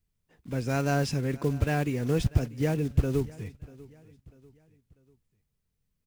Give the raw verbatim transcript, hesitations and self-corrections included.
basada a saber comprar i a no espatllar el producte.